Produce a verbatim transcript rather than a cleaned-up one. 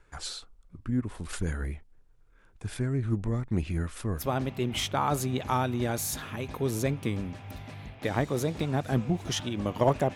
Yes, a beautiful fairy. The fairy who brought me here first. Zwar mit dem Stasi alias Heiko Senking. Der Heiko Senking hat ein Buch geschrieben, Rocker